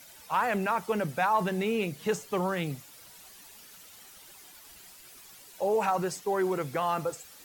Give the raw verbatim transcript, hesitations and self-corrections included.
I am not going to bow the knee and kiss the ring. Oh, how this story would have gone, but